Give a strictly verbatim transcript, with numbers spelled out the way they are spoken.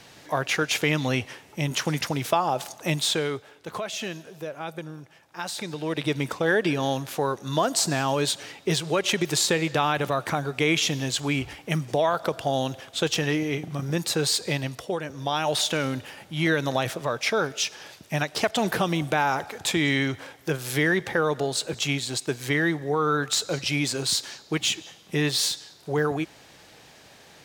our church family in twenty twenty-five. And so the question that I've been asking the Lord to give me clarity on for months now is, is what should be the steady diet of our congregation as we embark upon such a momentous and important milestone year in the life of our church. And I kept on coming back to the very parables of Jesus, the very words of Jesus, which is where we